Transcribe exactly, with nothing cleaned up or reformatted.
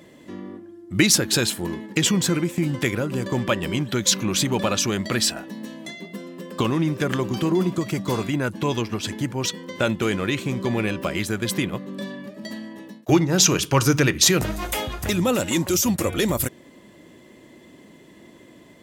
Be Successful es un servicio integral de acompañamiento exclusivo para su empresa, con un interlocutor único que coordina todos los equipos, tanto en origen como en el país de destino, cuñas o spots de televisión. El mal aliento es un problema frecuente.